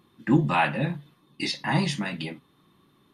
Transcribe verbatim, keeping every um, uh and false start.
Doe barde is eins my gjin.